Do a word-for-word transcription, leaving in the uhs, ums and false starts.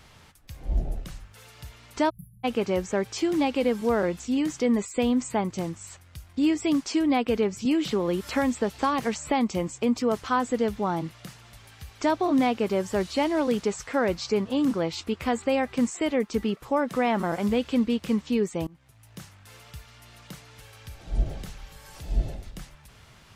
Double negatives are two negative words used in the same sentence. Using two negatives usually turns the thought or sentence into a positive one. Double negatives are generally discouraged in English because they are considered to be poor grammar and they can be confusing.